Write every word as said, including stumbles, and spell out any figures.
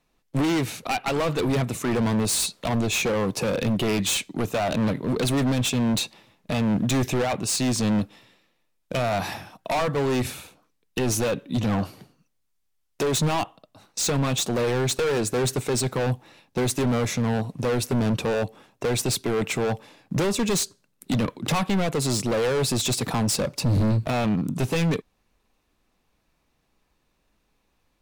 we've I, I love that we have the freedom on this on this show to engage with that, and like as we've mentioned and do throughout the season, uh, our belief is that, you know, there's not so much layers. There is. There's the physical, there's the emotional, there's the mental, there's the spiritual. Those are just, you know, talking about those as layers is just a concept. Mm-hmm. Um, the thing that